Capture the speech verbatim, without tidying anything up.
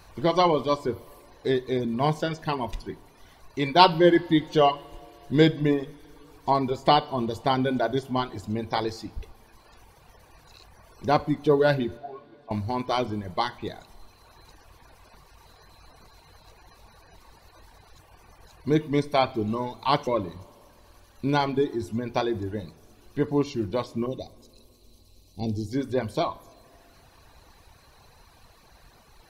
because that was just a, a, a nonsense kind of trick. In that very picture made me understand, understanding that this man is mentally sick. That picture where he pulled some hunters in a backyard make me start to know actually Nnamdi is mentally deranged. People should just know that and disease themselves.